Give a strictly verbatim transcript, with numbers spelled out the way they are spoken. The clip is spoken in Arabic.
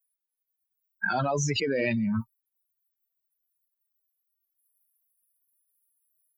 انا قصدي كده يعني.